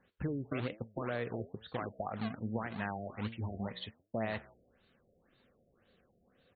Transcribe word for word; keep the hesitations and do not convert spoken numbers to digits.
please do hit the follow or subscribe button right now, and if you have an extra spare